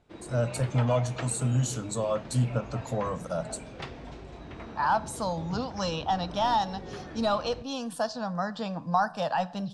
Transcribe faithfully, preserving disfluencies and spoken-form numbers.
uh, technological solutions are deep at the core of that. Absolutely. And again, you know, it being such an emerging market, I've been